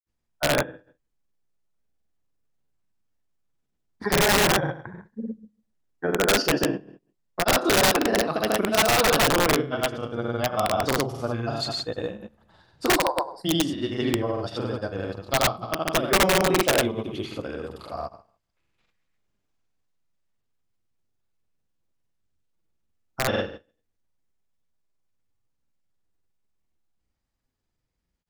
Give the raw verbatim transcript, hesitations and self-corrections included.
はい。いや確かに。まあ、あとやっぱりね、またクラウドでどういう感じだったのやっぱ、ちょっとされ出して、そこそスピーチできるような人であったりとか、あと、業務もできたりもできる人だったりとか、はい。